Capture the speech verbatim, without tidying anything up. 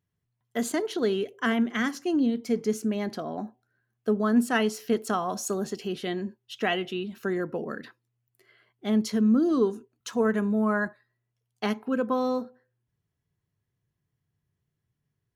Essentially, I'm asking you to dismantle the one-size-fits-all solicitation strategy for your board and to move toward a more equitable,